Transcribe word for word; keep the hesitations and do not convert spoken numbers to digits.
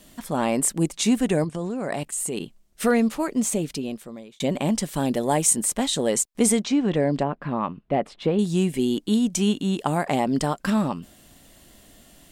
lines with Juvederm Volure X C. For important safety information and to find a licensed specialist, visit Juvederm dot com. That's J U V E D E R M dot com.